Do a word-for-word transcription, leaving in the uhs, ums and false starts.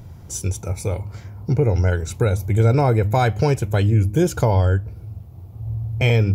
and stuff. So I'm gonna put on American Express because I know I get five points if I use this card and